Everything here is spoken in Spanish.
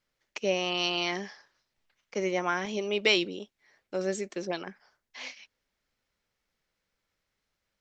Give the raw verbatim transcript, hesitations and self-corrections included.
que, que se llama Hit Me Baby. No sé si te suena.